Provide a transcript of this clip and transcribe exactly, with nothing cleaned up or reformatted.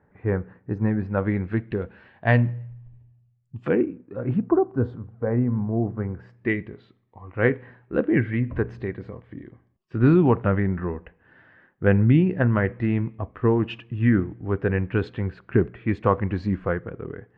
him. His name is Naveen Victor, and very uh, he put up this very moving status. All right, let me read that status out for you. So this is what Naveen wrote. When me and my team approached you with an interesting script, he's talking to Z five, by the way.